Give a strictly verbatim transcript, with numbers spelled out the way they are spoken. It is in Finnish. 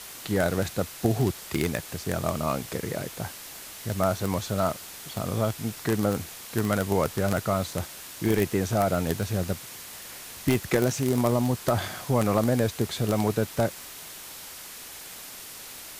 Keskijärvestä puhuttiin, että siellä on ankeriaita. Ja mä semmoisena, sanotaan nyt kymmen, kymmenvuotiaana kanssa yritin saada niitä sieltä pitkällä siimalla, mutta huonolla menestyksellä, mutta että